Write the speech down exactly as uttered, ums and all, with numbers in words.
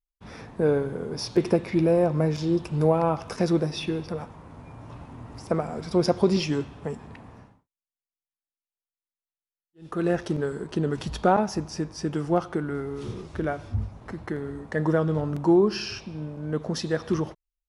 euh, spectaculaire, magique, noire, très audacieux. Ça m'a, ça m'a, j'ai trouvé ça prodigieux. Oui. Il y a une colère qui ne, qui ne me quitte pas, c'est, c'est, c'est de voir que le, que la, que, que, qu'un gouvernement de gauche ne considère toujours pas